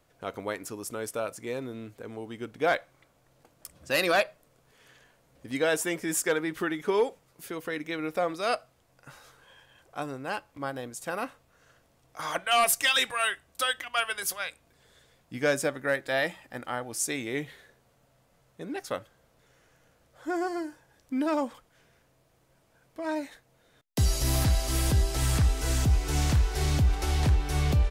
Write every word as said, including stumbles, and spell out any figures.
I can wait until the snow starts again, and then we'll be good to go. So anyway, if you guys think this is going to be pretty cool, feel free to give it a thumbs up. Other than that, my name is Tanner. Oh no, Skelly bro, don't come over this way. You guys have a great day, and I will see you in the next one. No. Bye.